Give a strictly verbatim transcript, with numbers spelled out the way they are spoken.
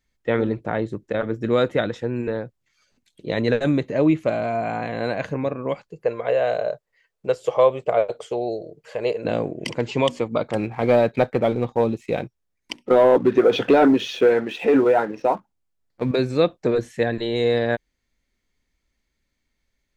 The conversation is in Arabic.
تعمل اللي انت عايزه بتاع. بس دلوقتي علشان آه، يعني لمت قوي. فانا اخر مره رحت كان معايا ناس صحابي اتعاكسوا واتخانقنا، وما كانش مصيف بقى، كان حاجه تنكد علينا خالص يعني. اه، بتبقى شكلها مش مش حلو يعني، صح؟ بالظبط. بس يعني